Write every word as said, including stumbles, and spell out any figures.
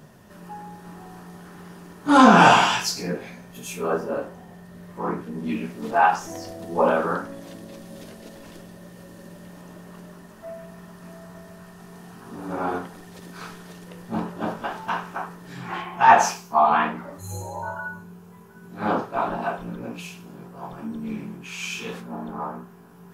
Ah, that's good. Just realized that I've been muted for the past whatever. Uh, that's fine. That was bound to happen eventually with all my new shit going on.